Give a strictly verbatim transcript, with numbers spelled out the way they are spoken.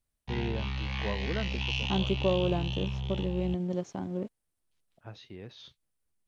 Eh, anticoagulantes, ¿o cómo es? Anticoagulantes, porque vienen de la sangre. Así es.